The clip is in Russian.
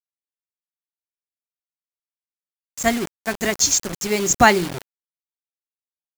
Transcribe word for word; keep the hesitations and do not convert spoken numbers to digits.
салют как дрочить чтобы тебя не спалили